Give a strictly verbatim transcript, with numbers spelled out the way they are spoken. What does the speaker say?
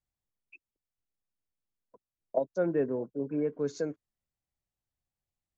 Option दे दो क्योंकि ये क्वेश्चन।